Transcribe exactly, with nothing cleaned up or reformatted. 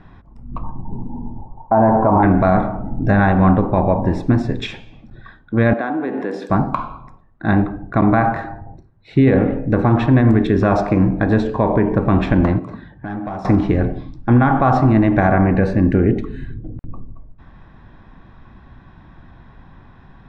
Alert command bar, then I want to pop up this message. We are done with this one and come back here. The function name which is asking, I just copied the function name and I'm passing here. I'm not passing any parameters into it.